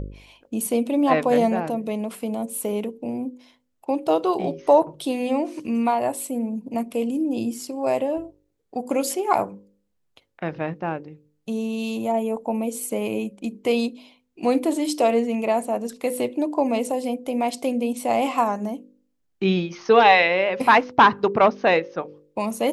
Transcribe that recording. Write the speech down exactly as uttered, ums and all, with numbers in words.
E sempre me É apoiando verdade. também no financeiro, com, com todo o Isso. pouquinho, mas assim, naquele início era o crucial. É verdade. E aí eu comecei, e tem muitas histórias engraçadas, porque sempre no começo a gente tem mais tendência a errar, né? Isso é, faz parte do processo. Com